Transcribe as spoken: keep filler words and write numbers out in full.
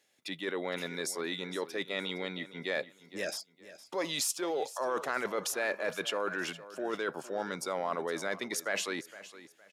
to get a win in this league, and you'll take any win you can get. Yes. But you still are kind of upset at the Chargers for their performance in a lot of ways. And I think especially